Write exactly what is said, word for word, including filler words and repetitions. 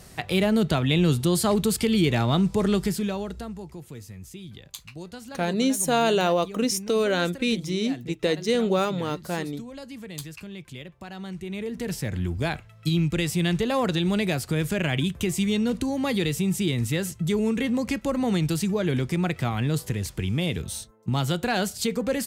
era notable en los dos autos que lideraban, por lo que su labor tampoco fue sencilla. Kanisa la Wakristo la Mpiji litajengwa mwakani. Tuvo las diferencias con Leclerc para mantener el tercer lugar. Impresionante labor del monegasco de Ferrari, que si bien no tuvo mayores incidencias, llevó un ritmo que por momentos igualó lo que marcaban los tres primeros. Más atrás, Checo Pérez